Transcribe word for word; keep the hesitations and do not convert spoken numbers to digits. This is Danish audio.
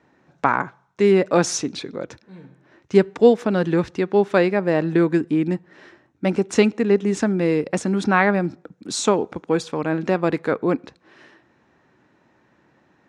bare. Det er også sindssygt godt. Mm. De har brug for noget luft. De har brug for ikke at være lukket inde. Man kan tænke det lidt ligesom med, altså nu snakker vi om sår på brystvorterne, der hvor det gør ondt.